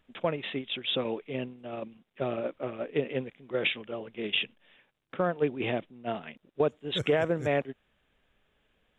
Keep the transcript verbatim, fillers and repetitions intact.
twenty seats or so in, um, uh, uh, in, in the congressional delegation. Currently, we have nine. What this Gavin Manderson